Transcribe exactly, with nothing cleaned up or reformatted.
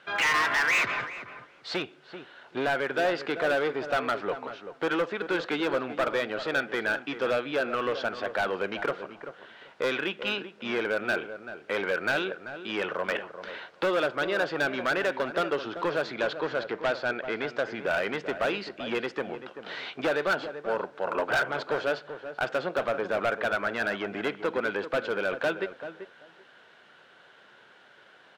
¿Cada vez? Sí, sí. La verdad es que cada vez están más locos. Pero lo cierto es que llevan un par de años en antena y todavía no los han sacado de micrófono. El Ricky y el Bernal. El Bernal y el Romero. Todas las mañanas en A Mi Manera contando sus cosas y las cosas que pasan en esta ciudad, en este país y en este mundo. Y además, por, por lograr más cosas, hasta son capaces de hablar cada mañana y en directo con el despacho del alcalde.